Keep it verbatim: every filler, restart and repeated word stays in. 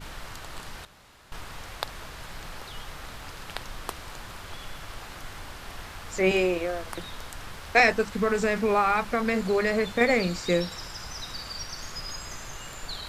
Sim, é. É, tanto que, por exemplo, lá para mergulho é referência.